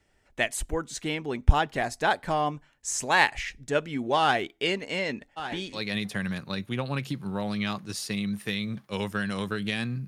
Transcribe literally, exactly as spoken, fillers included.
That's sportsgamblingpodcast.com slash W Y N N. Like any tournament, like we don't want to keep rolling out the same thing over and over again.